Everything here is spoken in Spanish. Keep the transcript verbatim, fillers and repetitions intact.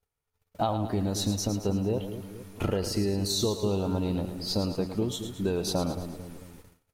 Aunque nació en Santander, reside en Soto de la Marina, Santa Cruz de Bezana.